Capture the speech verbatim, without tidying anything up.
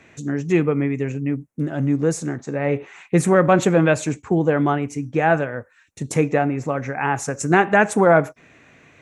listeners do, but maybe there's a new a new listener today. It's where a bunch of investors pool their money together to take down these larger assets. And that that's where I've